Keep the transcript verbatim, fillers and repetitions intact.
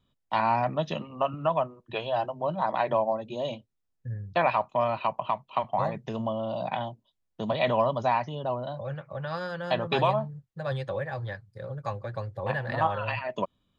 À nó chuyện nó nó còn kiểu như là nó muốn làm idol này kia ấy. Ừ. Chắc là học ờ, học học học Ủa, hỏi từ mà à, từ mấy idol đó mà ra chứ đâu nữa. ủa, nó, ủa nó nó Idol nó bao nhiêu K-pop á. nó bao nhiêu tuổi rồi ông nhỉ, kiểu nó còn coi còn tuổi À, làm nó idol được hai không? hai tuổi.